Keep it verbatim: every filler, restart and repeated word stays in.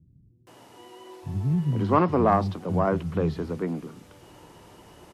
It is one of the last of the wild places of England.